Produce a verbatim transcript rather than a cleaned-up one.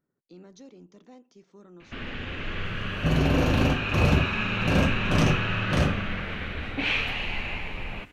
I maggiori interventi furono su...